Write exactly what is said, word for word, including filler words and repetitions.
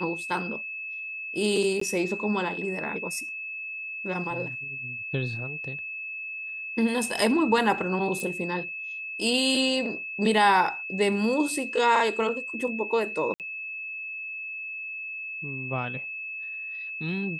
gustando. Y se hizo como la líder, algo así, la mala. Mm, interesante. No está- Es muy buena, pero no me gusta el final. Y mira, de música, yo creo que escucho un poco de todo. Vale. Mm,